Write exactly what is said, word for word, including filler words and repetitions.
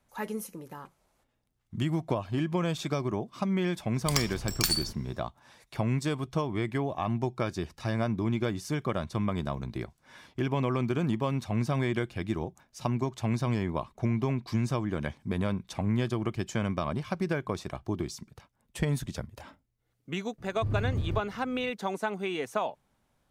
곽인숙입니다. 미국과 일본의 시각으로 한미일 정상회의를 살펴보겠습니다. 경제부터 외교, 안보까지 다양한 논의가 있을 거란 전망이 나오는데요. 일본 언론들은 이번 정상회의를 계기로 삼국 정상회의와 공동 군사훈련을 매년 정례적으로 개최하는 방안이 합의될 것이라 보도했습니다. 최인수 기자입니다. 미국 백악관은 이번 한미일 정상회의에서